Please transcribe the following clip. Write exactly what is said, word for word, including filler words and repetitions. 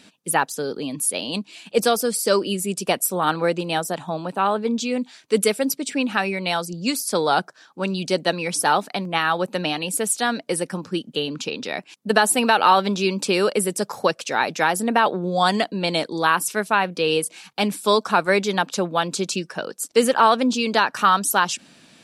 is absolutely insane. It's also so easy to get salon-worthy nails at home with Olive and June. The difference between how your nails used to look when you did them yourself and now with the Mani system is a complete game changer. The best thing about Olive and June too is it's a quick dry. Dries in about one minute, lasts for five days, and full coverage in up to one to two coats. Visit olive and june dot com slash